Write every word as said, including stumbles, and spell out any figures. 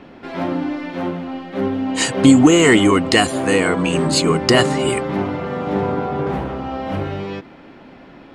Beware, your death there means your death here.